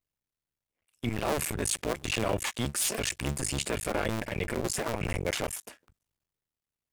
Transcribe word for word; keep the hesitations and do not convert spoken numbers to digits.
Im Laufe des sportlichen Aufstiegs erspielte sich der Verein eine große Anhängerschaft.